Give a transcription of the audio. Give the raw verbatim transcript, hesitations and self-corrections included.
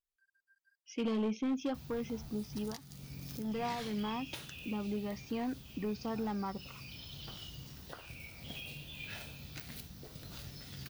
Si la licencia fuese exclusiva, tendrá además la obligación de usar la marca.